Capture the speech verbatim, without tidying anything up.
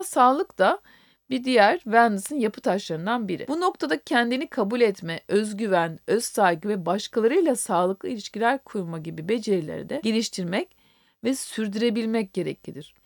Sağlık da bir diğer Venus'un yapı taşlarından biri. Bu noktada kendini kabul etme, özgüven, özsaygı ve başkalarıyla sağlıklı ilişkiler kurma gibi becerileri de geliştirmek ve sürdürebilmek gereklidir.